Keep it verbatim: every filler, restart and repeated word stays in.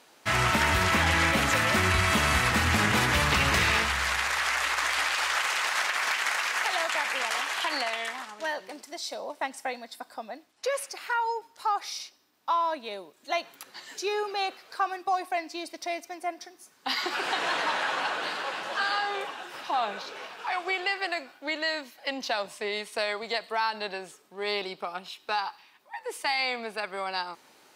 Welcome to the show. Thanks very much for coming. Just how posh are you? Like, do you make common boyfriends use the tradesman's entrance? um, posh. I, we live in a we live in Chelsea, so we get branded as really posh, but we're the same as everyone else.